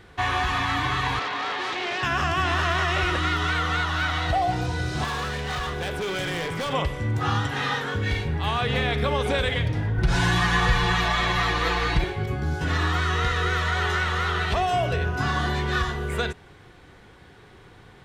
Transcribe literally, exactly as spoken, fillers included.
That's who it is. Come on. Oh, yeah. Come on, say it again.